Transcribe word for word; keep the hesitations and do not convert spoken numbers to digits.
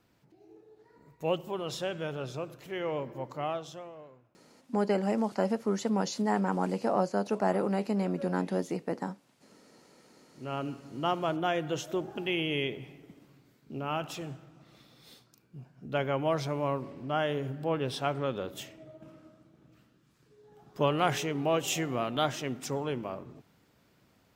potpuno sebe razotkrio, pokazao. مدل‌های مختلف فروش ماشین در ممالک آزاد رو برای اونایی که نمیدونن توضیح بدم. Na nama najdostupniji način da ga možemo najbolje sagledati. Po našim moćima, našim čulima.